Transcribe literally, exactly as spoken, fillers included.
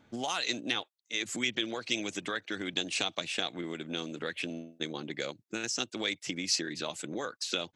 lot in, now, if we'd been working with a director who had done shot by shot, we would have known the direction they wanted to go. That's not the way T V series often work. So